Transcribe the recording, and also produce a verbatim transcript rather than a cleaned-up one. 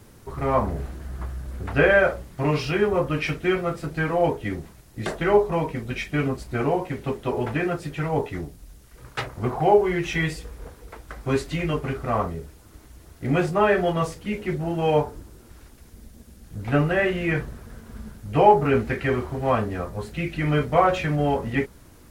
храму, де прожила до чотирнадцяти років. Із трьох років до чотирнадцяти років, тобто одинадцять років, виховуючись постійно при храмі. І ми знаємо, наскільки було для неї добрим таке виховання, оскільки ми бачимо, як